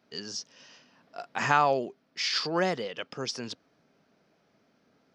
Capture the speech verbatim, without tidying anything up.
is uh, how shredded a person's